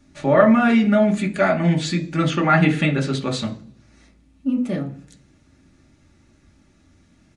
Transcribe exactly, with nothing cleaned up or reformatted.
forma e não ficar, não se transformar refém dessa situação? Então,